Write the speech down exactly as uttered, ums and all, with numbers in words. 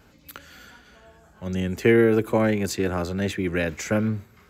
On the interior of the car, you can see it has a nice wee red trim